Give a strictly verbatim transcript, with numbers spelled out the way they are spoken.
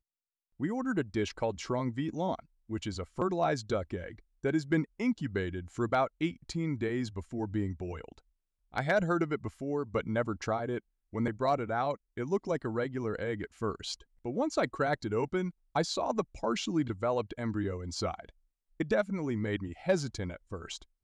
We ordered a dish called Trong Vịt Lon, which is a fertilized duck egg that has been incubated for about eighteen days before being boiled. I had heard of it before but never tried it. When they brought it out, it looked like a regular egg at first. But once I cracked it open, I saw the partially developed embryo inside. It definitely made me hesitant at first,